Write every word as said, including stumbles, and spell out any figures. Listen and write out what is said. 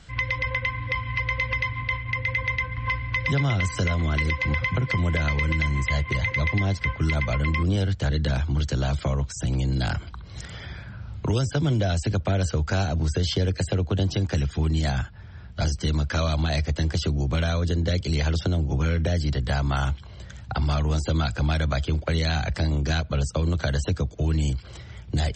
Jama'a assalamu alaikum, barkamu da wannan safiya ga kuma cikakkun labaran duniyar tare da Murtala Faruk Sanyinna. Ruwan saman da suka fara sauka a busasshiyar kasar kudancin California za su taimakawa ma'aikatan kashe gobara wajen dakile harsunan gobarar daji da dama. Amma ruwan sama kama da bakin kwarya akan gabar tsaunuka da suka kone na